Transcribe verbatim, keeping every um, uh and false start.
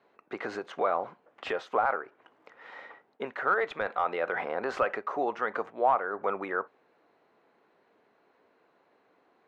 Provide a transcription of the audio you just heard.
because it's, well, just flattery. Encouragement, on the other hand, is like a cool drink of water when we are